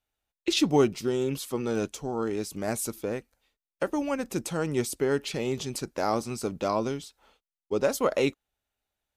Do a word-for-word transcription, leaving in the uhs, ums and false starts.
It's your boy Dreams from the notorious Mass Effect. Ever wanted to turn your spare change into thousands of dollars? Well, that's where Acorn